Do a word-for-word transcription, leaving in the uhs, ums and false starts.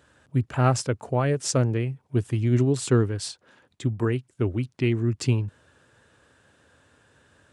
We passed a quiet Sunday with the usual service to break the weekday routine.